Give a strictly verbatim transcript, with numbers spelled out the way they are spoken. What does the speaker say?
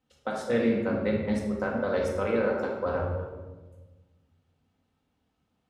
Va ser l'intendent més votat de la història de Taquarembó.